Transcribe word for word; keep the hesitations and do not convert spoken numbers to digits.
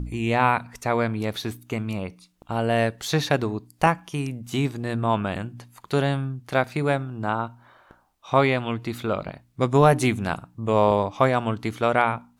Ja chciałem je wszystkie mieć, ale przyszedł taki dziwny moment, w którym trafiłem na Hoję multiflorę. Bo była dziwna, bo Hoja multiflora